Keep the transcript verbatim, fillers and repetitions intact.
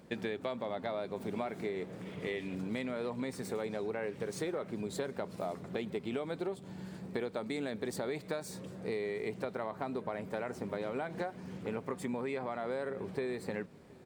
El presidente de Pampa me acaba de confirmar que en menos de dos meses se va a inaugurar el tercero, aquí muy cerca, a veinte kilómetros, pero también la empresa Vestas eh, está trabajando para instalarse en Bahía Blanca. En los próximos días van a ver ustedes en el